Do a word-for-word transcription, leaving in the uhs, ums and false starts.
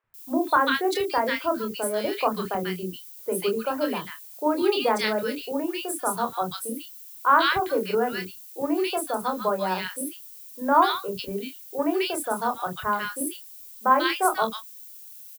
ମୁଁ ପାଞ୍ଚଟି ତାରିଖ ବିଷୟରେ କହିପାରିବି। ସେଗୁଡ଼ିକ ହେଲା କୋଡ଼ିଏ ଜାନୁଆରୀ ଉଣେଇଶଶହ ଅଶୀ, ଆଠ ଫେବୃଆରୀ ଉଣେଇଶଶହ ବୟାଅଶୀ, ନଅ ଏପ୍ରିଲ ଉଣେଇଶଶହ ଅଠାଅଶୀ, ବାଇଶ